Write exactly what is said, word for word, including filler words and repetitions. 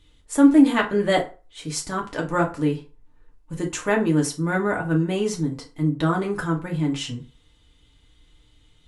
Something happened that she stopped abruptly, with a tremulous murmur of amazement and dawning comprehension.